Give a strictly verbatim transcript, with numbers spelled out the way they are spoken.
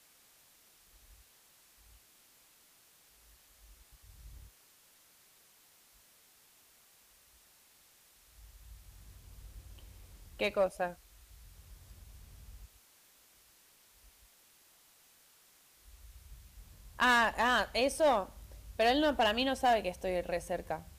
¿Qué cosa? Ah, ah, eso. Pero él no, para mí no sabe que estoy re cerca.